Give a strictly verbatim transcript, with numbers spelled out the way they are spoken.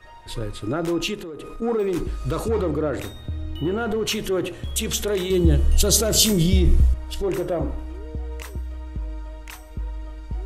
Надо учитывать уровень доходов граждан. Не надо учитывать тип строения, состав семьи, сколько там